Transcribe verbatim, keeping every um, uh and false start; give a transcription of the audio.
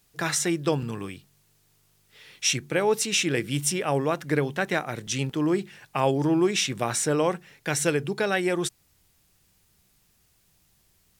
casei Domnului. Și preoții și leviții au luat greutatea argintului, aurului și vaselor ca să le ducă la Ierusalim.